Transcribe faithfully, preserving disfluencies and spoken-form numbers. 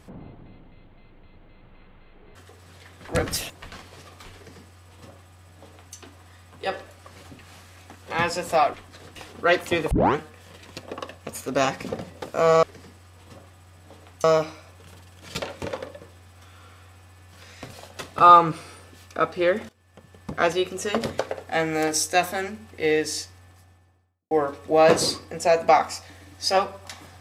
Ripped. Yep. As I thought. Right through the front. That's the back. Uh. Uh. Um. Up here, as you can see, and the stuffing is, or was, inside the box. So,